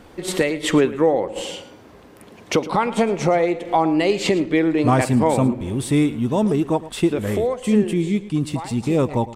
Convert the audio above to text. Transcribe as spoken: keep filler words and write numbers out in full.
States withdraws to concentrate on nation building at home. 賴斯穆森表示，如果美國撤離，專注於建設自己嘅國